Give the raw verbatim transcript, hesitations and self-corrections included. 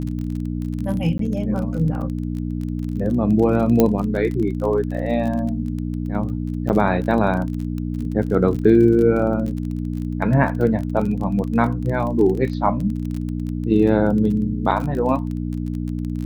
Ngân hàng nó giải ngân tự động. Nếu mà mua mua món đấy thì tôi sẽ theo theo bài chắc là theo kiểu đầu tư uh, ngắn hạn thôi nhỉ, tầm khoảng một năm theo đủ hết sóng thì uh, mình bán này đúng không?